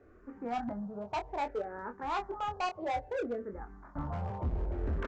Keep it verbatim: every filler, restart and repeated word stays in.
share, dan juga subscribe ya. Kreasi mantap, ya, sajian sedap.